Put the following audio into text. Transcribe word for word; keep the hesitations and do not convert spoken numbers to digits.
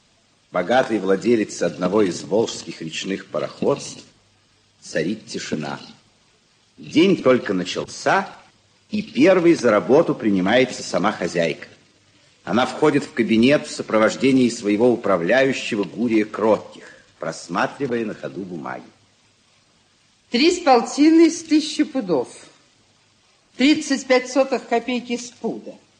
богатый владелец одного из волжских речных пароходств, царит тишина. День только начался, и первой за работу принимается сама хозяйка. Она входит в кабинет в сопровождении своего управляющего Гурия Кротких, просматривая на ходу бумаги. Три с полтиной из тысячи пудов. Тридцать пять сотых копейки с пуда.